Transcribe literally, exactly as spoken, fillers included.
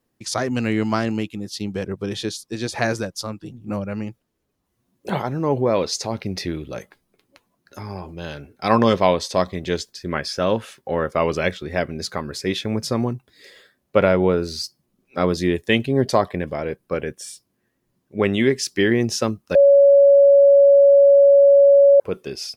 excitement or your mind making it seem better, but it's just it just has that something, you know what I mean? No, I don't know who I was talking to. Like, oh man, I don't know if I was talking just to myself or if I was actually having this conversation with someone. But I was I was either thinking or talking about it. But it's when you experience something. Put this.